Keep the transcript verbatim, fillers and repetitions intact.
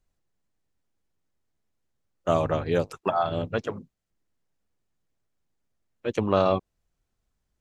Rồi rồi hiểu, tức là nói chung nói chung là